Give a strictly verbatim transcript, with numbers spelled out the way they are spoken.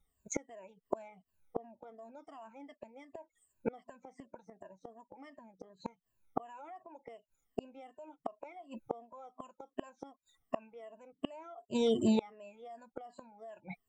etcétera. Y pues, como cuando uno trabaja independiente, no es tan fácil presentar esos documentos. Entonces, por ahora como que invierto los papeles y pongo a corto plazo cambiar de empleo y, y a mediano plazo mudarme.